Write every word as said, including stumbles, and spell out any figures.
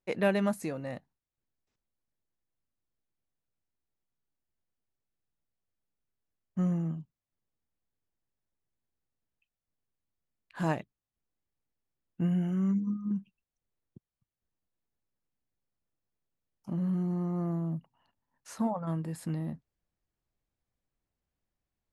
えられますよね。うん。はい。うーん。うーん。そうなんですね。